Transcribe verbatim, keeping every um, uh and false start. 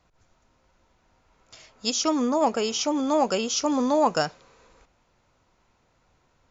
еще много еще много еще много